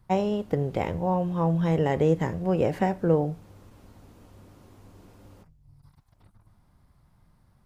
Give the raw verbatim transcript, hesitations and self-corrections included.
cái tình trạng của ông không, hay là đi thẳng vô giải pháp luôn?